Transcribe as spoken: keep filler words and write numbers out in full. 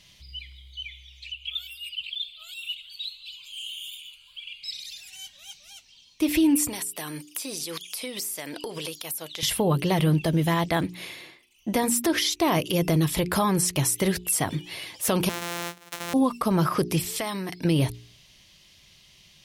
Det finns nästan tiotusen olika sorters fåglar runt om i världen. Den största är den afrikanska strutsen som kan två komma sjuttiofem meter.